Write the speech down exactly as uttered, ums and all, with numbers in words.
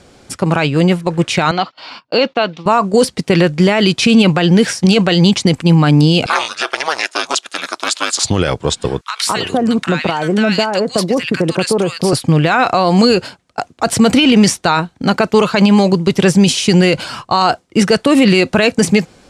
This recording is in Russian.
районе в Богучанах. Это два госпиталя для лечения больных с небольничной пневмонией. Ну, для понимания, это госпитали, которые строятся с нуля. Просто вот. Абсолютно, Абсолютно правильно, правильно, да. да. Это госпитали, которые строятся с нуля. Мы отсмотрели места, на которых они могут быть размещены, изготовили проектно-сметную